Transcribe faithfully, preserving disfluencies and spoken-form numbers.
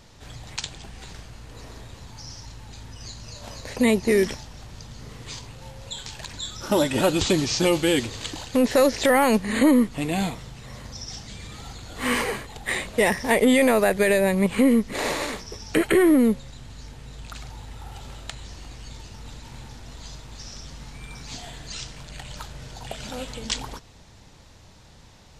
Snake dude. Oh my god, this thing is so big. I'm so strong. I know. Yeah, I, you know that better than me. Okay.